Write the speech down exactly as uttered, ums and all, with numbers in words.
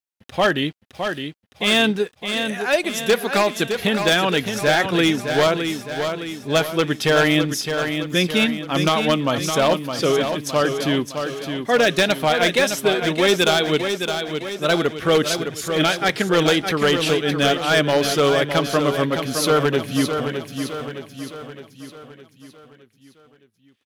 party, party, party, and party. and I think it's and difficult to pin down exactly what what left libertarians thinking. I'm not one myself, so it's hard to hard to identify. I guess the, the way that I would that I would approach this, and I, I can relate to Rachel in that I am also I come from a, from a conservative viewpoint.